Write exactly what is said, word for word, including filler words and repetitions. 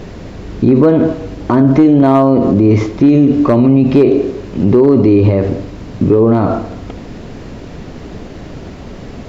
Even until now, they still communicate, though they have grown up.